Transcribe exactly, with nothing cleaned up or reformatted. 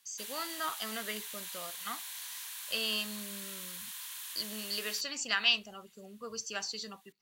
il secondo è uno per il contorno. E, um, le persone si lamentano perché comunque questi vassoi sono più